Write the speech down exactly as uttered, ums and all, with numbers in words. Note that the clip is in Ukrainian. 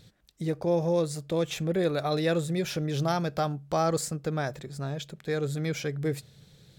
якого зато чмирили. Але я розумів, що між нами там пару сантиметрів, знаєш. Тобто я розумів, що якби